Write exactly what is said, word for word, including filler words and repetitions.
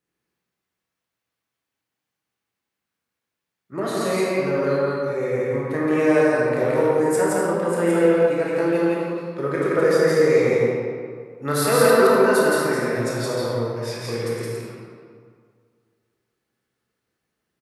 No sé, la verdad, eh, no tenía como que algo en salsa, no pensaba llegar, llegar tan bien lejos, pero ¿qué te parece ese, no sé, unas croquetas, unas quesadillas salsas o algo así por el estilo?